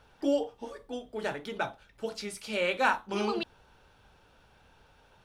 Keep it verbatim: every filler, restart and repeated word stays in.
กูกูกูอยากกินแบบพวกชีสเค้กอ่ะมึง